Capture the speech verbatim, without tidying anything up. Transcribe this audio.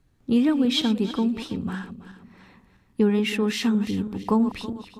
你认为上帝公平吗？有人说上帝不公平，